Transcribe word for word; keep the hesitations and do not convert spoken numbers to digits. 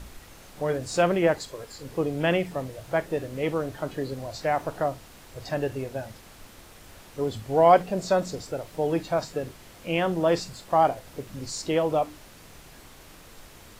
More than seventy experts, including many from the affected and neighboring countries in West Africa, attended the event. There was broad consensus that a fully tested and licensed product that can be scaled up